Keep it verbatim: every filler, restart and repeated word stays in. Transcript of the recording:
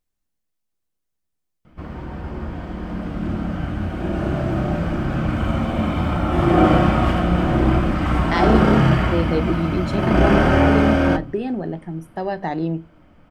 ايوه. طيب قولي لي، انت شايفه ان هو متقدم ماديا ولا كمستوى تعليمي؟